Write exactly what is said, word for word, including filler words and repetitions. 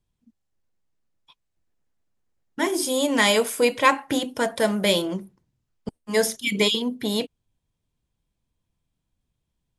Imagina, eu fui pra Pipa também. Me hospedei em Pipa.